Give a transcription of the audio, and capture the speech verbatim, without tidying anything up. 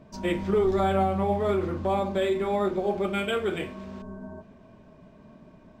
They flew right on over, the bomb bay doors open and everything.